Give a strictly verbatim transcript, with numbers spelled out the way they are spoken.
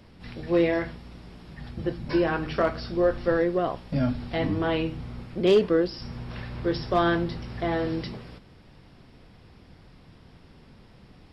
where the Beyond trucks work very well. Yeah. And my neighbors respond and